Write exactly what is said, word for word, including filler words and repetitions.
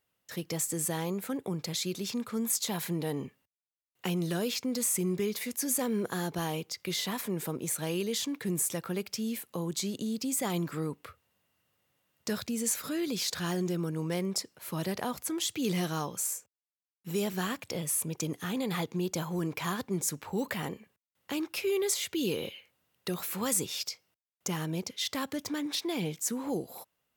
trägt das Design von unterschiedlichen Kunstschaffenden. Ein leuchtendes Sinnbild für Zusammenarbeit, geschaffen vom israelischen Künstlerkollektiv O G E Design Group. Doch dieses fröhlich strahlende Monument fordert auch zum Spiel heraus. Wer wagt es, mit den eineinhalb Meter hohen Karten zu pokern? Ein kühnes Spiel. Doch Vorsicht! Damit stapelt man schnell zu hoch.